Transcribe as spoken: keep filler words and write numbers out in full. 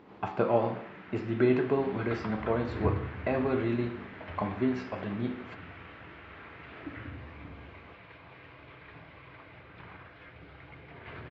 After all, it's debatable whether Singaporeans were ever really convinced of the need for